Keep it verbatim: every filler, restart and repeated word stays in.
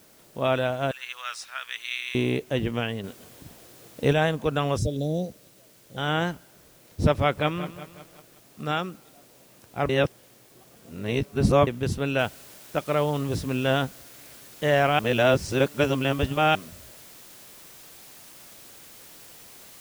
وعلى آله وأصحابه أجمعين. إلى أن كنا وصلنا صفحة كم؟ نعم بسم الله تقرؤون بسم الله إعراب إلى السلك ذم مجمع